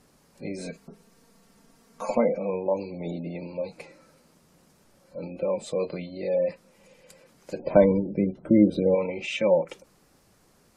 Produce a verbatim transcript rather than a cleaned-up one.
These are quite a long medium, like, and also the uh, the time the grooves are only short.